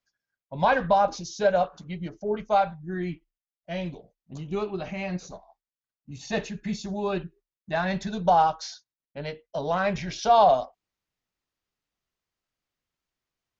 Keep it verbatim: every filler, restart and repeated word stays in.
A miter box is set up to give you a forty-five degree angle, and you do it with a handsaw. You set your piece of wood down into the box, and it aligns your saw up.